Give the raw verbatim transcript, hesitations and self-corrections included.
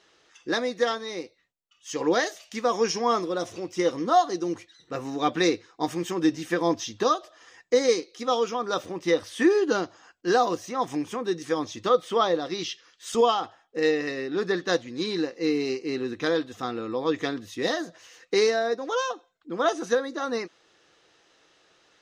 la Méditerranée sur l'ouest, qui va rejoindre la frontière nord, et donc, bah, vous vous rappelez, en fonction des différentes chitotes, et qui va rejoindre la frontière sud, là aussi en fonction des différentes chitotes, soit El Arish, soit euh, le delta du Nil et, et le canal, de, enfin l'endroit du canal de Suez. Et euh, donc voilà, donc voilà, ça c'est la Méditerranée.